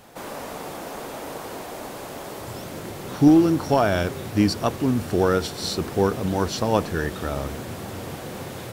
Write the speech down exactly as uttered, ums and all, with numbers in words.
Cool and quiet, these upland forests support a more solitary crowd.